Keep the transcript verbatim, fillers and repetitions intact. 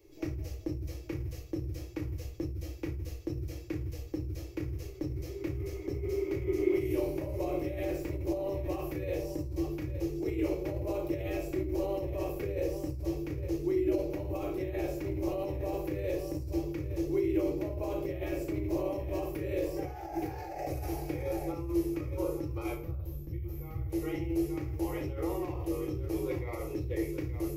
Or in their own autos through the Garden State.